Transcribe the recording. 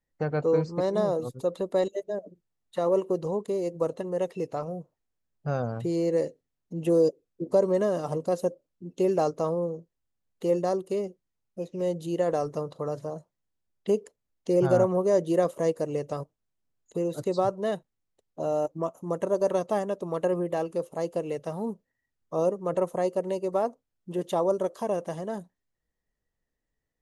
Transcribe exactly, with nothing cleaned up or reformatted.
क्या करते हो तो इसके मैं ना लिए और? सबसे पहले ना चावल को धो के एक बर्तन में रख लेता हूँ। हाँ। फिर जो कुकर में ना हल्का सा तेल डालता हूँ। तेल डाल के उसमें जीरा डालता हूँ थोड़ा सा। ठीक। तेल हाँ। गरम हो गया, जीरा फ्राई कर लेता हूँ। फिर उसके अच्छा। बाद ना अ, म- मटर अगर रहता है ना तो मटर भी डाल के फ्राई कर लेता हूँ। और मटर फ्राई करने के बाद जो चावल रखा रहता है ना